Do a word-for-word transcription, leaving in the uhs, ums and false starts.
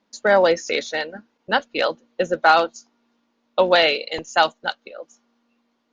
The railway station, Nutfield, is about away in South Nutfield.